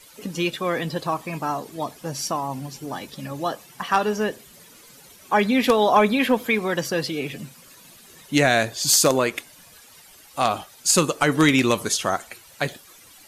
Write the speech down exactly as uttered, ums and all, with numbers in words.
detour into talking about what the song was like. You know, what, how does it, our usual, our usual free word association. Yeah, so like, uh, so th- I really love this track. I,